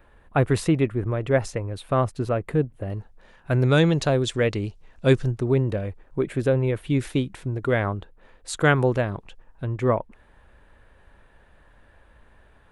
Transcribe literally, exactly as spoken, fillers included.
I proceeded with my dressing as fast as I could then, and the moment I was ready, opened the window, which was only a few feet from the ground, scrambled out, and dropped.